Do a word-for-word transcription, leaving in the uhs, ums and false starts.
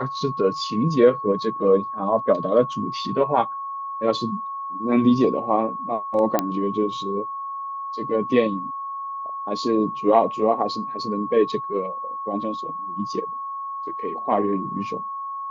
致的情节和这个想要表达的主题的话，要是能理解的话，那我感觉就是这个电影还是主要主要还是还是能被这个观众所能理解的，就可以跨越语种。